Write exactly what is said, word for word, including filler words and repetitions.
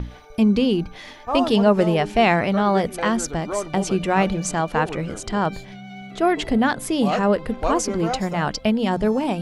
Indeed, thinking over the affair in all its aspects as he dried himself after his tub, George could not see how it could possibly turn out any other way.